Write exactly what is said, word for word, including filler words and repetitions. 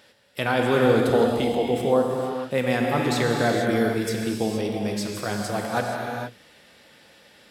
And I've literally told people before, hey man, I'm just here to grab a beer, meet some people, maybe make some friends. Like I,